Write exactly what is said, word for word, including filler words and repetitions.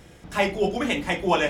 ใครกลัวกูไม่เห็นใครกลัวเลย